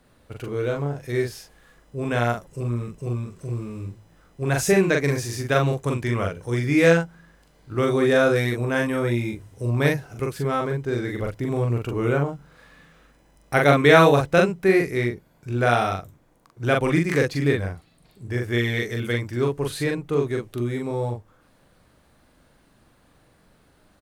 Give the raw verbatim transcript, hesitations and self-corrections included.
Nuestro programa es una, un, un, un, una senda que necesitamos continuar. Hoy día, luego ya de un año y un mes aproximadamente desde que partimos nuestro programa, ha cambiado bastante eh, la, la política chilena. Desde el veintidós por ciento que obtuvimos